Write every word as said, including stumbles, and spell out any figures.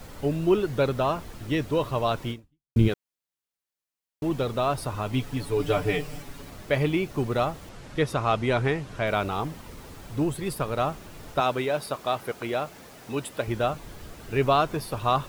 उम्मुल दरदा ये दो ख़वातीन उम्मु दरदा सहाबी की ज़ौजा हैं। पहली कुबरा के सहाबिया हैं खैरा नाम, दूसरी सगरा ताबिया सक़ाफ़िया मुजतहिदा रिवात सहाह